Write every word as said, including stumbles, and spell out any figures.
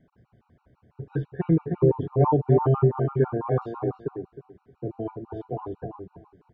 This painting is well beyond my generosity, the man responded.